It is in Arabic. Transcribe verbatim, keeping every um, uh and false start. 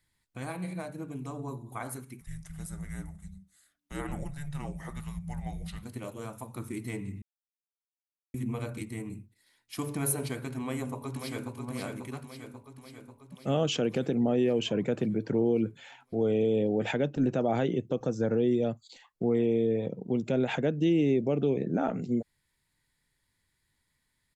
فيعني احنا عندنا بندور وعايزك تجتهد في كذا مجال وكده. فيعني قول لي انت لو حاجه غير البوليمر وشركات الادويه هتفكر في ايه تاني؟ في دماغك ايه تاني؟ شفت مثلا شركات الميه؟ فكرت في شركات الميه قبل كده؟ اه، شركات المية وشركات البترول و- والحاجات اللي تبع هيئة الطاقة الذرية و- والحاجات دي برضو لا